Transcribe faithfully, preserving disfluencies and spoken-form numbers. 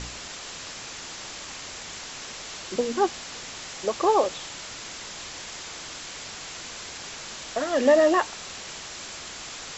بالظبط. نقاش. اه لا لا لا.